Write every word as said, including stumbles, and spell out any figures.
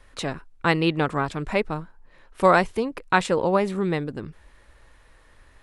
I need not write on paper, for I think I shall always remember them.